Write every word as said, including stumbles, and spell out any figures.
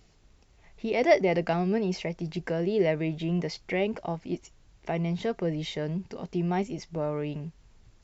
he added that the government is strategically leveraging the strength of its financial position to optimise its borrowing